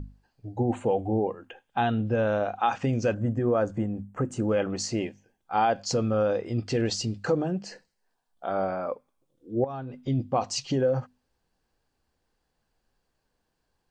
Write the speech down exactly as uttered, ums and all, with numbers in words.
Go for Gold. And uh, I think that video has been pretty well received. I had some uh, interesting comments. Uh, one in particular.